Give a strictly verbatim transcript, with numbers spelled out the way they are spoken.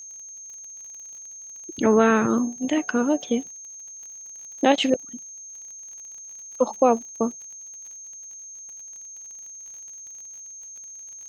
Waouh, d'accord, ok. Là, tu veux... Pourquoi, pourquoi?